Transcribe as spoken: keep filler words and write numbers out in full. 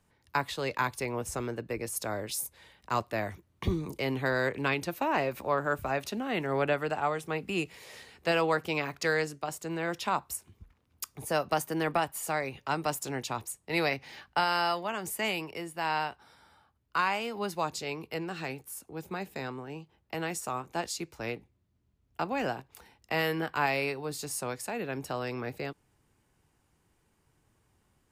actually acting with some of the biggest stars out there in her nine to five or her five to nine or whatever the hours might be that a working actor is busting their chops. So busting their butts. Sorry, I'm busting her chops. Anyway, uh, what I'm saying is that I was watching In the Heights with my family and I saw that she played Abuela. And I was just so excited. I'm telling my family.